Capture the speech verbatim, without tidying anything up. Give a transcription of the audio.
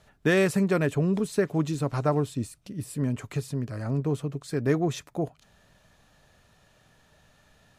내 생전에 종부세 고지서 받아볼 수 있, 있으면 좋겠습니다. 양도소득세 내고 싶고